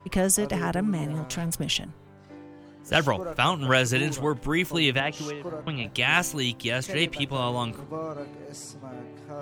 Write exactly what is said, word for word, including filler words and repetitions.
because it had a manual transmission. Several Fountain residents were briefly evacuated following a gas leak yesterday. People along